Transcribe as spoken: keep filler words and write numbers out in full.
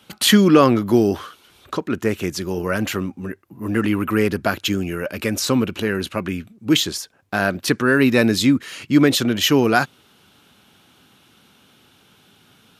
Too long ago, a couple of decades ago, where Antrim were, were nearly regraded back junior against some of the players' probably wishes. Um, Tipperary then, as you, you mentioned in the show, last